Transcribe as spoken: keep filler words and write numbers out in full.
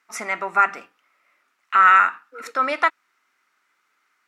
nebo vady. A v tom je tak